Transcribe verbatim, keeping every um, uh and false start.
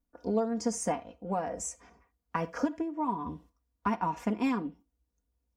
learned to say was, I could be wrong. I often am.